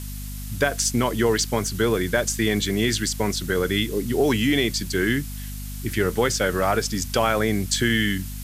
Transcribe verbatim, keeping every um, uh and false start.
that's not your responsibility. That's the engineer's responsibility. All you need to do, if you're a voiceover artist, is dial in to